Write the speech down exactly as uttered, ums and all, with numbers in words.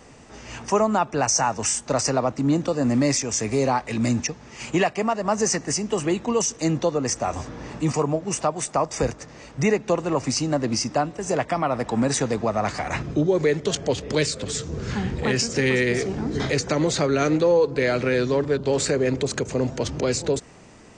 fueron aplazados tras el abatimiento de Nemesio Ceguera, el Mencho, y la quema de más de setecientos vehículos en todo el estado, informó Gustavo Staudfert, director de la Oficina de Visitantes de la Cámara de Comercio de Guadalajara. Hubo eventos pospuestos. Este, estamos hablando de alrededor de doce eventos que fueron pospuestos.